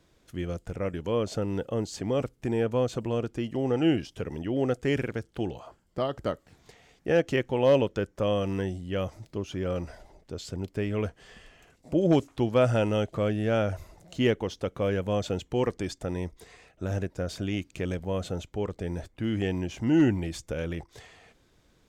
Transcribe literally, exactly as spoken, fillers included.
Viivät Radio Vaasan Anssi Marttinen ja Vaasabladetin Juuna Nyström. Juuna, tervetuloa. Tack, tack. Jääkiekolla aloitetaan ja tosiaan tässä nyt ei ole puhuttu vähän aikaa jääkiekostakaan ja Vaasan Sportista, niin lähdetään liikkeelle Vaasan Sportin tyhjennysmyynnistä. Eli